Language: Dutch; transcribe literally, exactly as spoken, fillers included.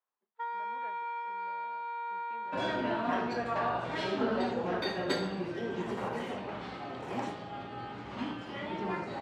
Mijn moeder in de, toen de kinderen...